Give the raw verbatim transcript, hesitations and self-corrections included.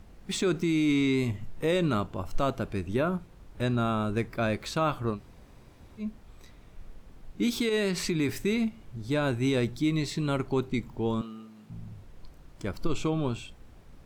Πείσε ότι ένα από αυτά τα παιδιά, ένα δεκαεξάχρονο, είχε συλληφθεί για διακίνηση ναρκωτικών. Και αυτός όμως